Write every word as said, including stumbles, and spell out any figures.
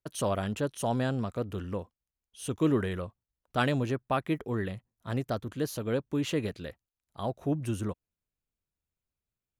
त्या चोरांच्या चोंब्यान म्हाका धरलो, सकयल उडयलो, ताणें म्हजें पाकीट ओडलें आनी तातूंतले सगळे पयशे घेतले. हांव खूब झुजलों.